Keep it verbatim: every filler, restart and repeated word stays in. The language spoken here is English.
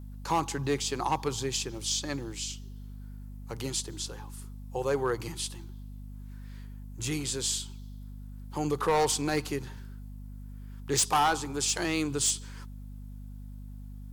contradiction, opposition of sinners against himself. Oh, they were against him. Jesus on the cross naked, despising the shame, the